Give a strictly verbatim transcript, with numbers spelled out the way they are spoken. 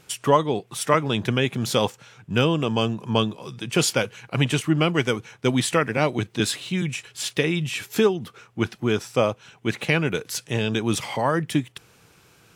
struggle struggling to make himself known among among just that. I mean, just remember that that we started out with this huge stage filled with with uh, with candidates, and it was hard to